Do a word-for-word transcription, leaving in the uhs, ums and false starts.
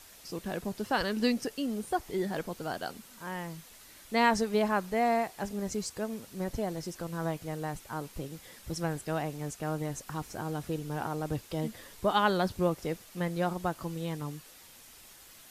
stort Harry Potter-fan. Eller du är inte så insatt i Harry Potter-världen. Nej. Nej, alltså vi hade, alltså mina syskon, mina tre syskon har verkligen läst allting på svenska och engelska och vi har haft alla filmer och alla böcker mm. på alla språk typ. Men jag har bara kommit igenom